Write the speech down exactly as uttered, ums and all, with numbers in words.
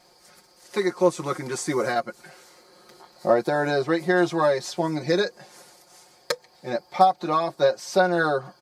take a closer look and just see what happened. Alright, there it is. Right here is where I swung and hit it. And it popped it off that center